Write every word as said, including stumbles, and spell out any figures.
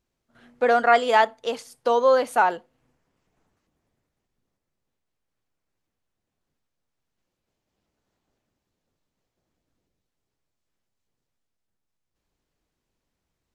pero en realidad es todo de sal.